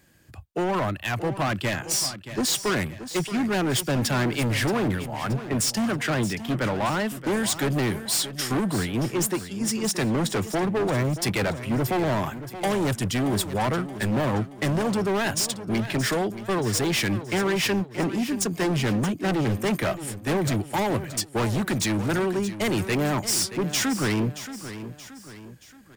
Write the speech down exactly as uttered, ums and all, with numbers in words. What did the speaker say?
or on Apple Podcasts. This spring, if you'd rather spend time enjoying your lawn instead of trying to keep it alive, there's good news. TruGreen is the easiest and most affordable way to get a beautiful lawn. All you have to do is water and mow, and they'll do the rest. Weed control, fertilization, aeration, and even some things you might not even think of. They'll do all of it, while you can do literally anything else. With TruGreen,